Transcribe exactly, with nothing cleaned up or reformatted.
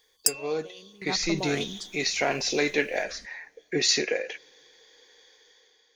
The word Usidin is translated as Usirere.